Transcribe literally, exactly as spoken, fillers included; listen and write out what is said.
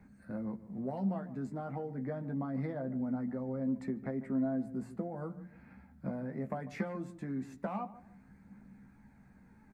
Uh, Walmart does not hold a gun to my head when I go in to patronize the store. Uh, if I chose to stop